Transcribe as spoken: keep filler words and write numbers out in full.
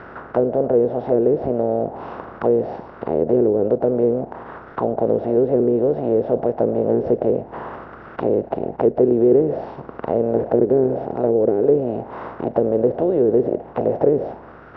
tanto en redes sociales, sino pues eh, dialogando también con conocidos y amigos, y eso pues también hace que, que, que, que te liberes en las cargas laborales y, y también de estudio, es decir, el estrés.